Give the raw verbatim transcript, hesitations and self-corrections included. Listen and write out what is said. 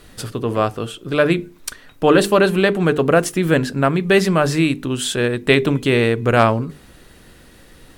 σε αυτό το βάθος. Δηλαδή, πολλές φορές βλέπουμε τον Brad Stevens να μην παίζει μαζί τους ε, Tatum και Brown